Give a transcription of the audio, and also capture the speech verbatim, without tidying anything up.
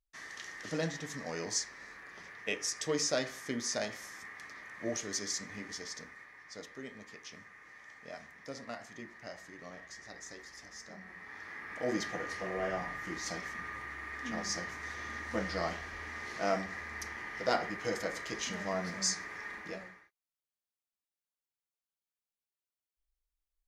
A blend of different oils. It's toy safe, food safe, water resistant, heat resistant. So it's brilliant in the kitchen. Yeah, it doesn't matter if you do prepare food on it because it's had a safety test done. All these products, by the way, are food safe and child safe when dry. Um, but that would be perfect for kitchen environments. Yeah.